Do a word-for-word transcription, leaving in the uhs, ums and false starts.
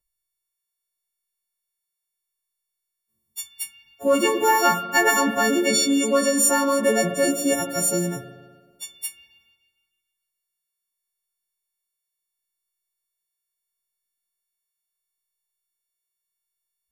Kogin ruwa ana amfani da shi wajen samar da lantarki a ƙasar nan.